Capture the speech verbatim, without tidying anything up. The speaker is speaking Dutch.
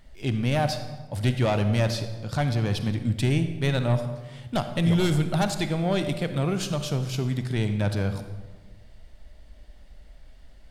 in maart, of dit jaar in maart, gaan ze geweest met de U T, ben je dat nog? Nou, en die Leuven, hartstikke mooi. Ik heb naar rust nog zo, zo weer gekregen dat er